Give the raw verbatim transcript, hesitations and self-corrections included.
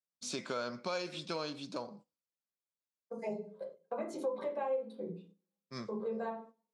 C'est quand même pas évident, évident. Ouais. En fait, il faut préparer le truc. Il mmh. faut préparer